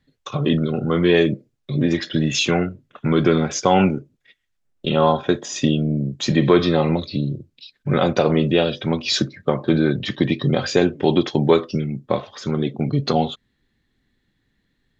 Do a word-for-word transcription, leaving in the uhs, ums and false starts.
travailler, dans- on me met dans des expositions, on me donne un stand, et en fait, c'est une, c'est des boîtes généralement qui, qui ont l'intermédiaire, justement, qui s'occupent un peu de- du côté commercial pour d'autres boîtes qui n'ont pas forcément les compétences